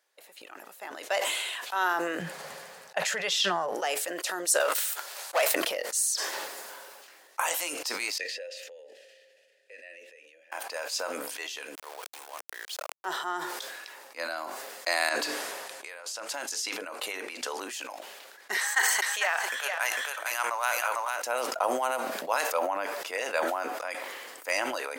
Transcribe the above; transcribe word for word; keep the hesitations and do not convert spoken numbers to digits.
if you don't have a family, but um, a traditional life in terms of wife and kids? I think to be successful in anything, you have to have some vision for what you want for yourself. Uh-huh. You know, and, you know, sometimes it's even okay to be delusional. yeah, but yeah. I, but I, I'm allowed, I'm allowed to tell, I want a wife, I want a kid, I want, like, family. Like,